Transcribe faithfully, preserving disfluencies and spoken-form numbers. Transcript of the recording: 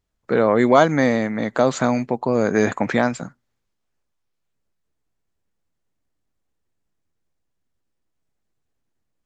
pero igual me, me causa un poco de, de desconfianza.